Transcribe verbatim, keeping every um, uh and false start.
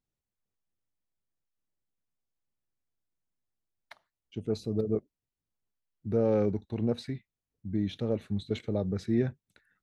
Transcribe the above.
شوف يا اسطى، ده ده ده دكتور نفسي، بيشتغل في مستشفى العباسية.